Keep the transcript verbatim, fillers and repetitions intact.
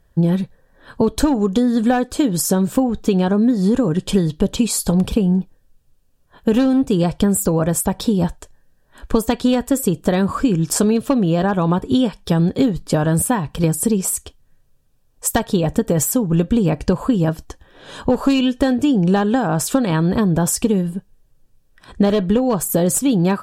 och tordivlar, tusenfotingar och myror kryper tyst omkring. Runt eken står det staket. På staketet sitter en skylt som informerar om att eken utgör en säkerhetsrisk. Staketet är solblekt och skevt och skylten dinglar lös från en enda skruv. När det blåser svingar